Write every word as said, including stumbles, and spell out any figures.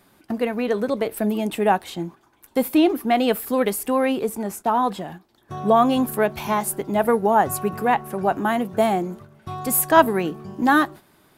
I'm going to read a little bit from the introduction. The theme of many of Florida's story is nostalgia, longing for a past that never was, regret for what might have been, discovery, not